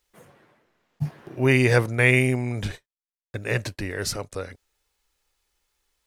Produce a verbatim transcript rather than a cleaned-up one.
we have named an entity or something.